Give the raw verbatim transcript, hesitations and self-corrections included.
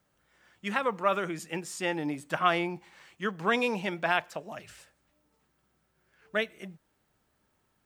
You have a brother who's in sin and he's dying. You're bringing him back to life, right? It,